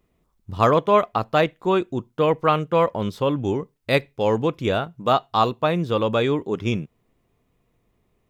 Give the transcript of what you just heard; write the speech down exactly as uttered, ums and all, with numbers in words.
ভাৰতৰ আটাইতকৈ উত্তৰ প্ৰান্তৰ অঞ্চলবোৰ এক পৰ্বতীয়া বা আলপাইন জলবায়ুৰ অধীন।